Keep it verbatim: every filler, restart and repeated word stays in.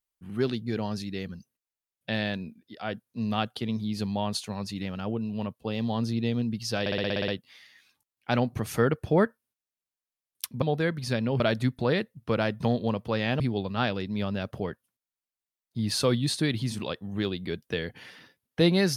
really good on Z Damon. And I'm not kidding. He's a monster on Z Damon. I wouldn't want to play him on Z Damon because I, I, I, I don't prefer to port Bumble there because I know that I do play it, but I don't want to play Animal. He will annihilate me on that port. He's so used to it. He's like really good there. Thing is,